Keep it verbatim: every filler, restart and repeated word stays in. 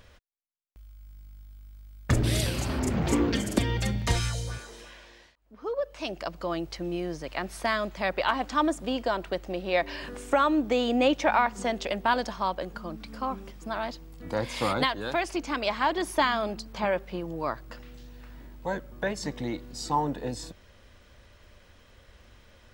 Think of going to music and sound therapy. I have Thomas Vigant with me here from the Nature Arts Centre in Ballydehob in County Cork. Isn't that right? That's right. Now, yeah. Firstly, tell me, how does sound therapy work? Well, basically, sound is